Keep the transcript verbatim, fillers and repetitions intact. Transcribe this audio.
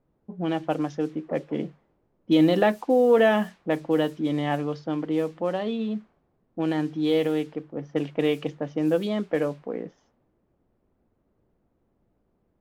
una farmacéutica que tiene la cura, la cura tiene algo sombrío por ahí, un antihéroe que pues él cree que está haciendo bien, pero pues